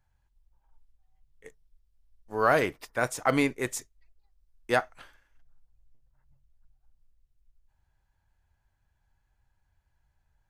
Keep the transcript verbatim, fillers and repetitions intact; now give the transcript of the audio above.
Right. That's, I mean, it's, yeah.